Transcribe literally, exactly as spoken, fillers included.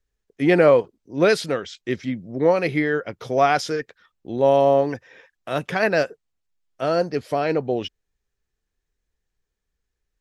you know, listeners, if you want to hear a classic, long, uh, kind of undefinable